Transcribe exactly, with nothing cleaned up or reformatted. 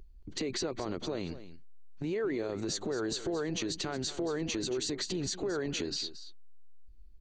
takes up on a plane. The area of the square is four inches times four inches or sixteen square inches.